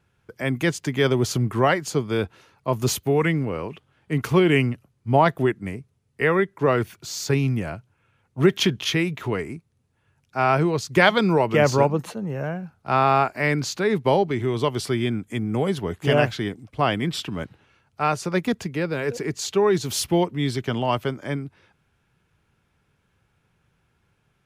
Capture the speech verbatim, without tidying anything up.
and gets together with some greats of the of the sporting world, including Mike Whitney, Eric Groth Senior, Richard Chee-Quee, uh, who was Gavin Robinson. Gav Robinson, yeah. Uh, and Steve Bowlby, who was obviously in, in noise work, can yeah. actually play an instrument. Uh, so they get together. It's it's stories of sport, music and life. And, and